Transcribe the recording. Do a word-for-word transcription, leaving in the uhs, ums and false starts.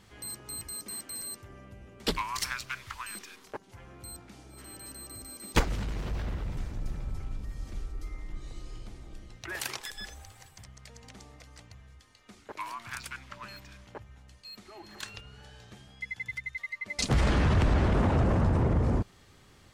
Bomb has been planted. Planting. Bomb has been planted. Go.